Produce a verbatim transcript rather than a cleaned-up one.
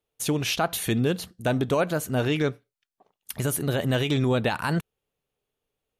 stattfindet, dann bedeutet das in der Regel, ist das in der, in der Regel nur der Anfang